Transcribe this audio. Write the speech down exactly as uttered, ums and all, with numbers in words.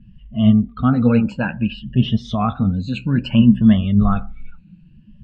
and kind of got into that vicious cycle, and it was just routine for me. And like